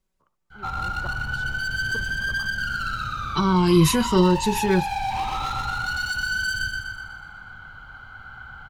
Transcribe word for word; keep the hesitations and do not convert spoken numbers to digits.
啊、也是和就是